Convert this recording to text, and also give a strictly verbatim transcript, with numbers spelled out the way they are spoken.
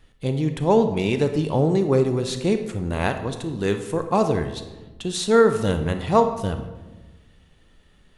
And you told me that the only way to escape from that was to live for others, to serve them and help them.